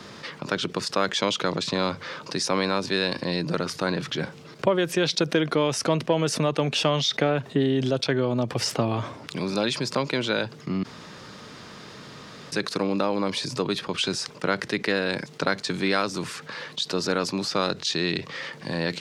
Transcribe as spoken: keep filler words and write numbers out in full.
A także powstała książka właśnie o, o tej samej nazwie Dorastanie w grze. Powiedz jeszcze tylko, skąd pomysł na tą książkę i dlaczego ona powstała? Uznaliśmy z Tomkiem, że którą udało nam się zdobyć poprzez praktykę w trakcie wyjazdów, czy to z Erasmusa, czy